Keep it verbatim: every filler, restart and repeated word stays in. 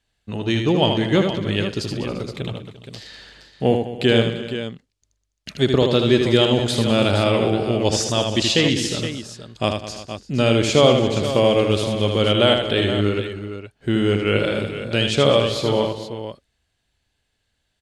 Och det är ju då man bygger upp de här jättestora böckerna. Och eh, vi pratade lite grann också med det här och, och vara snabb i chasen. Att, att när du kör mot en förare som du har börjat lärt dig hur, hur den kör, så